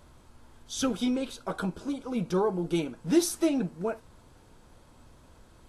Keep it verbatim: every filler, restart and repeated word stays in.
So he makes a completely durable game. This thing went...